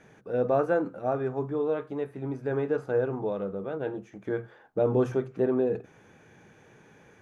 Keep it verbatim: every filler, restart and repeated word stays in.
Ee, bazen abi hobi olarak yine film izlemeyi de sayarım bu arada ben. Hani çünkü ben boş vakitlerimi